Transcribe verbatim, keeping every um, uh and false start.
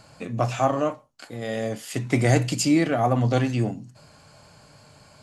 بتحرك آه، في اتجاهات كتير على مدار اليوم.